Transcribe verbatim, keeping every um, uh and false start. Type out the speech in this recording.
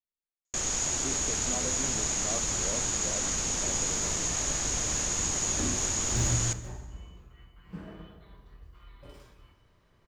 This technology would not work well